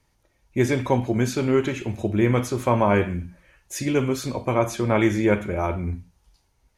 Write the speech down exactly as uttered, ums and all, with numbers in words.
Hier sind Kompromisse nötig, um Probleme zu vermeiden. Ziele müssen operationalisiert werden.